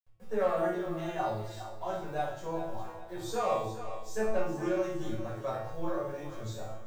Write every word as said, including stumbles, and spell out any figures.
There are any nails under that chalk line. If so, set them really deep, like about a quarter of an inch or so.